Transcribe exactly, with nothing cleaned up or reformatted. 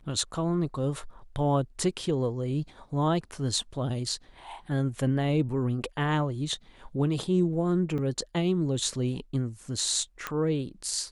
Raskolnikov particularly liked this place and the neighboring alleys when he wandered aimlessly in the streets.